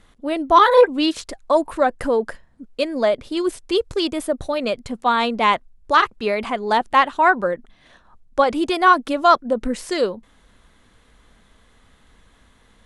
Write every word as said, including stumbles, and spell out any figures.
When Bonnet reached Ocracoke Inlet, he was deeply disappointed to find that Blackbeard had left that harbor, but he did not give up the pursuit.